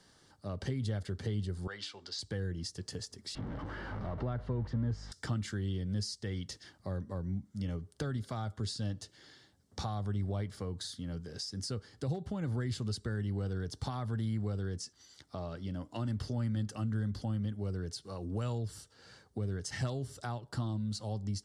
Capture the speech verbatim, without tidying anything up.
uh, page after page of racial disparity statistics. You know, uh, black folks in this country, in this state, are, are you know, thirty-five percent poverty, white folks, you know, this. And so the whole point of racial disparity, whether it's poverty, whether it's, uh, you know, unemployment, underemployment, whether it's uh, wealth, whether it's health outcomes, all these